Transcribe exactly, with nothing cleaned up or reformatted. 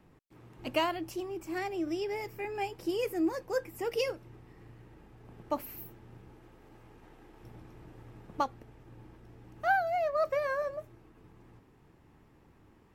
I got a teeny tiny leave it for my keys, and look, look, it's so cute. Buff. Bop. Oh, I love him.